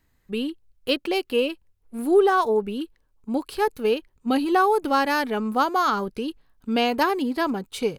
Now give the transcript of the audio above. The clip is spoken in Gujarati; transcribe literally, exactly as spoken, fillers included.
બી એટલે કે વૂલાઓબી મુખ્યત્વે મહિલાઓ દ્વારા રમવામાં આવતી મેદાની રમત છે.